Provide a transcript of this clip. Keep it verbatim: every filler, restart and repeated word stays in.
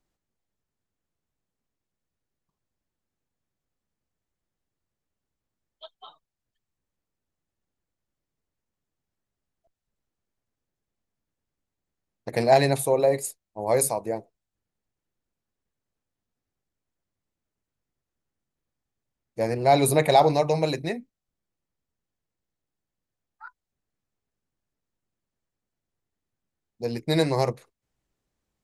لكن الاهلي نفسه هو اللي هيكسب، هو هيصعد يعني. يعني الاهلي والزمالك هيلعبوا النهارده هما الاثنين. ده الاثنين النهارده.